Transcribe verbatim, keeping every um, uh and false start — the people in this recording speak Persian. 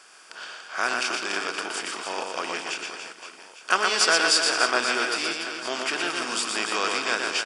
حل شده و توفیق‌ها عاید شده. اما یه سررسید عملیاتی ممکنه روزنگاری نداشته